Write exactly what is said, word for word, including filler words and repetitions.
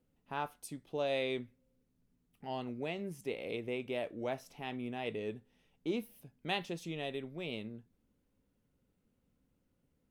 have to play on Wednesday. They get West Ham United. If Manchester United win,